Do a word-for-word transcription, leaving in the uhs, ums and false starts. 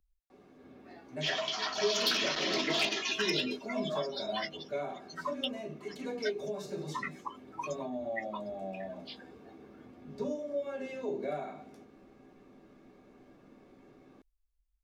なんかそういう時はきれいにいいんちゃうかなとか、それをねできるだけ壊してほしいんです。そのどう思われようが